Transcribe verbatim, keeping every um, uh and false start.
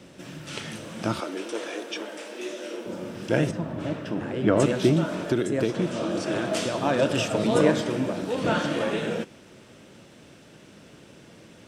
Den kann ich nicht sagen, der hat schon. Nein, der hat schon. Nein, ja, das Ding, der Deckel. Ah ja, das ist von meiner ersten Umwelt.